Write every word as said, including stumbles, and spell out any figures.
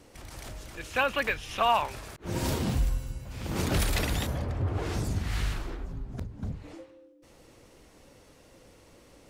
It sounds like a song.